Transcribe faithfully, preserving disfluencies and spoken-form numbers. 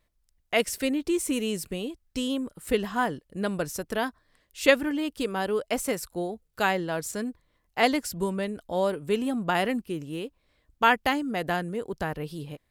X فنیٹی series میں team فی الحال نمبر سترہ شیورلیٹ کیمارو ایس ایس کو کائل لارسن، ایلکس بومن اور ولیم بائرن کے لیے پارٹ ٹائم میدان میں اتار رہی ہے۔